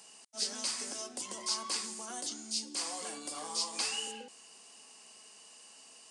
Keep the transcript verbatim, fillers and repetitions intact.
Girl, you know I've been watching you all night long.